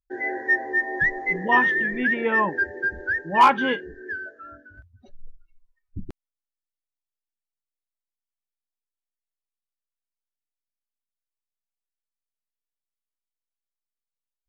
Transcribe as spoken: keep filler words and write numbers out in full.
Watch the video. Watch it.